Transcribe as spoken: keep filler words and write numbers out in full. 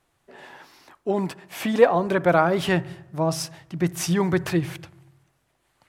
und viele andere Bereiche, was die Beziehung betrifft.